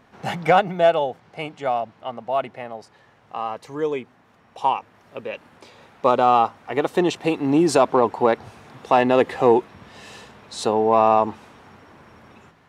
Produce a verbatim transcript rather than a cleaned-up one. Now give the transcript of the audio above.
the gunmetal paint job on the body panels uh, to really pop a bit. But uh, I got to finish painting these up real quick, apply another coat. So um,